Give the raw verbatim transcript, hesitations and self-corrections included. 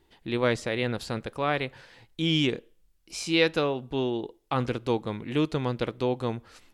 Levi's-арена в Санта-Кларе. И Сиэтл был андердогом, лютым андердогом.